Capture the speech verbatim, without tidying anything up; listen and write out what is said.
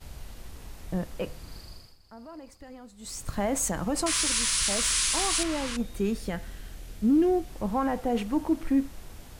Euh, et avoir l'expérience du stress, ressentir du stress, en réalité, nous rend la tâche beaucoup plus